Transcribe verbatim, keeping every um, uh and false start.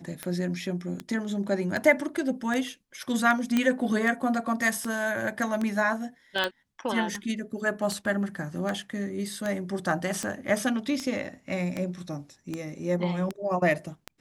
É fazermos sempre, termos um bocadinho. Até porque depois escusamos de ir a correr quando acontece a, a calamidade, Claro, temos claro. que ir a correr para o supermercado. Eu acho que isso é importante. Essa, essa notícia é, é importante e é, e é bom, é É. um bom alerta.